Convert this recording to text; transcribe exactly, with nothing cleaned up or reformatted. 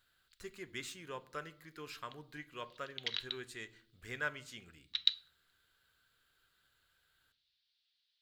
থেকে বেশি রপ্তানিকৃত সামুদ্রিক রপ্তানির মধ্যে রয়েছে ভেনামি চিংড়ি।